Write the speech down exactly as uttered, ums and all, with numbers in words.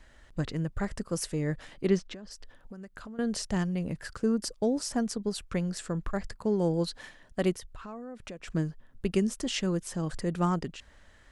But in the practical sphere, it is just when the common understanding excludes all sensible springs from practical laws that its power of judgment begins to show itself to advantage.